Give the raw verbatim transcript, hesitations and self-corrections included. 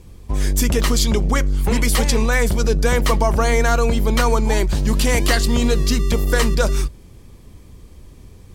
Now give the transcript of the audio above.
T K pushing the whip, we be switching lanes with a dame from Bahrain. I don't even know her name. You can't catch me in a Jeep Defender.